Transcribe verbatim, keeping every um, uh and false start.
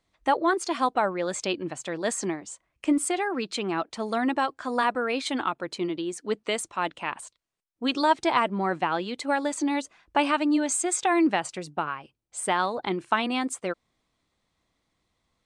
that wants to help our real estate investor listeners, consider reaching out to learn about collaboration opportunities with this podcast. We'd love to add more value to our listeners by having you assist our investors buy, sell, and finance their